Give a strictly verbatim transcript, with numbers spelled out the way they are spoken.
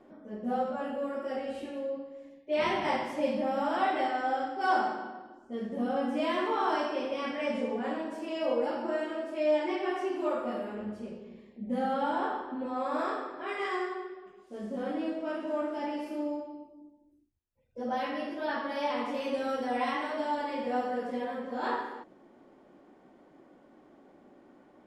તો ધ પર ગોળ કરીશું. ત્યારબાદ છે ધડક. તો ધ જ્યાં હોય તેને આપણે જોવાનું છે, ઓળખવાનું છે અને પછી ગોળ કરવાનું છે. ધ મ અણ. તો ધ ની ઉપર ગોળ કરીશું. તો બાળ મિત્રો આપણે આજે દ દડાનો દ અને ધ ધજાનો ધ